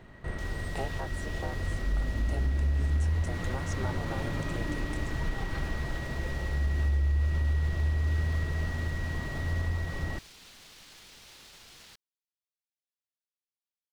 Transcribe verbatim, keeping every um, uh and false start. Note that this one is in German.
Er hat sich auf dem Gebiet der Glasmalerei betätigt.